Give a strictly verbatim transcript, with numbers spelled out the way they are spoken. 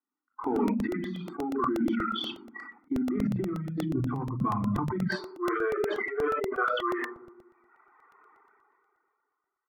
called Tips for Producers. In this series, we talk about topics related to the event industry.